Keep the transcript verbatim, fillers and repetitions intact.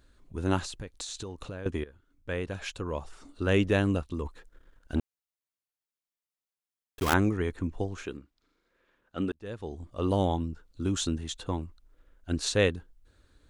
with an aspect still cloudier, bade Ashtaroth lay down that look, and to angrier compulsion. And the devil, alarmed, loosened his tongue, and said,